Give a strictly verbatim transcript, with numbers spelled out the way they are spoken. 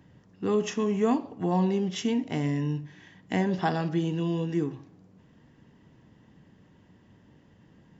Loo Choon-Yong, Wong Lip Chin, and N Palanivelu.